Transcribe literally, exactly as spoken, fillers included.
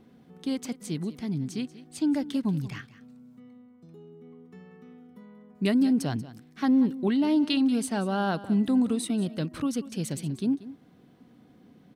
깨찾지 못하는지 생각해 봅니다. 몇 년 전 한 온라인 게임 회사와 공동으로 수행했던 프로젝트에서 생긴